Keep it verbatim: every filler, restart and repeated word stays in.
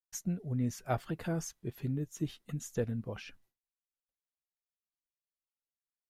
Unis Afrikas befindet sich in Stellenbosch.